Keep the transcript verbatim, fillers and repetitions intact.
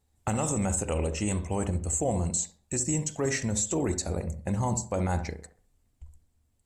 Another methodology employed in performance is the integration of storytelling enhanced by magic.